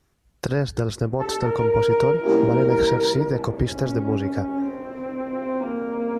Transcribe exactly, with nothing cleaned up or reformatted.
Tres dels nebots del compositor varen exercir de copistes de música.